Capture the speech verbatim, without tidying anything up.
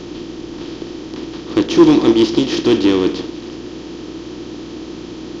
Хочу вам объяснить, что делать.